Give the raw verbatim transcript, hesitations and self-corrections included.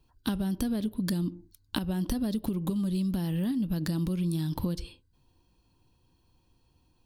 Abantu abarikugamba abantu abarikuruga omuri mbarara nibagamba orunyankore.